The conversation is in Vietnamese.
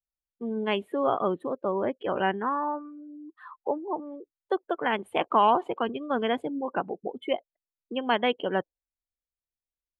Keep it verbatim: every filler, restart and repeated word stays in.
Ừm, ngày xưa ở chỗ tớ ấy, kiểu là, nó cũng không tức tức là sẽ có sẽ có những người người ta sẽ mua cả một bộ truyện, nhưng mà đây, kiểu là